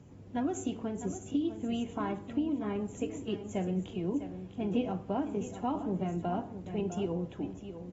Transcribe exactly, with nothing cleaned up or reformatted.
Number sequence is T three five two nine six eight seven Q and date of birth is twelfth November twenty oh two.